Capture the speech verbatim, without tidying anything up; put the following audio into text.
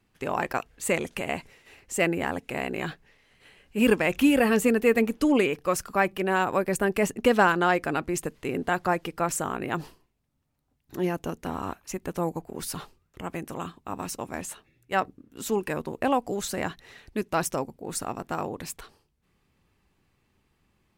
on aika selkeä sen jälkeen ja hirveä kiirehän siinä tietenkin tuli, koska kaikki nämä oikeastaan kevään aikana pistettiin tämä kaikki kasaan ja, ja tota, sitten toukokuussa ravintola avasi ovensa ja sulkeutui elokuussa ja nyt taas toukokuussa avataan uudestaan.